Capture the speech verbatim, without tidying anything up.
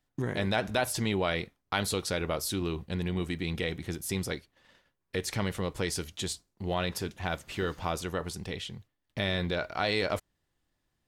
Right. And that that's to me why I'm so excited about Sulu and the new movie being gay, because it seems like it's coming from a place of just wanting to have pure positive representation. And uh, I, uh,